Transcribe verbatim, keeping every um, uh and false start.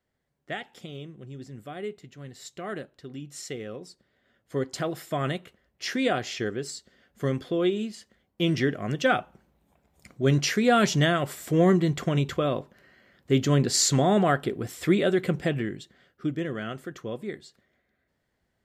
That came when he was invited to join a startup to lead sales for a telephonic triage service for employees injured on the job. When Triage Now formed in twenty twelve, they joined a small market with three other competitors who'd been around for twelve years.